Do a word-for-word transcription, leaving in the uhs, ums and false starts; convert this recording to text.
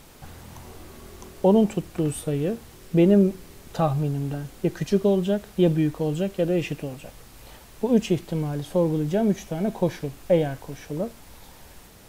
Onun tuttuğu sayı benim tahminimden ya küçük olacak, ya büyük olacak ya da eşit olacak. Bu üç ihtimali sorgulayacağım üç tane koşul, eğer koşulu.